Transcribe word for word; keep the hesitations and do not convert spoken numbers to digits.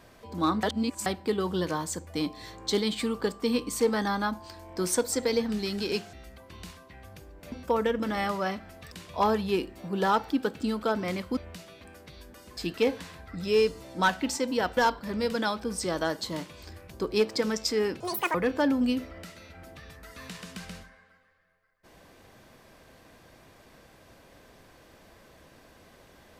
तमाम टाइप के लोग लगा सकते हैं। चलें शुरू करते हैं इसे बनाना। तो सबसे पहले हम लेंगे एक पाउडर बनाया हुआ है और ये गुलाब की पत्तियों का मैंने खुद, ठीक है, ये मार्केट से भी आप आप घर में बनाओ तो ज़्यादा अच्छा है। तो एक चम्मच पाउडर का लूँगी।